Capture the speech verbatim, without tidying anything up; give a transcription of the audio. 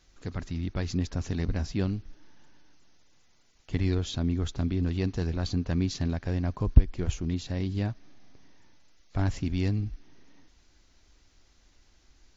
que participáis en esta celebración, queridos amigos también oyentes de la Santa Misa en la cadena COPE, que os unís a ella, paz y bien,